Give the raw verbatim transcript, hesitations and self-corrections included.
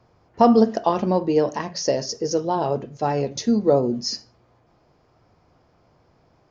Public automobile access is allowed via two roads.